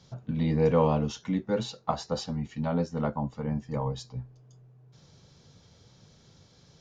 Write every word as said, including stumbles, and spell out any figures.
Lideró a los Clippers hasta semifinales de la Conferencia Oeste.